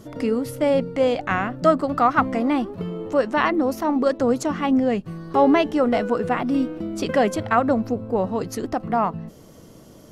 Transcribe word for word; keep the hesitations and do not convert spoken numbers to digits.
Cứu xê pê Á. Tôi cũng có học cái này. Vội vã nấu xong bữa tối cho hai người, Hầu Mai Kiều lại vội vã đi. Chị cởi chiếc áo đồng phục của Hội Chữ Thập Đỏ,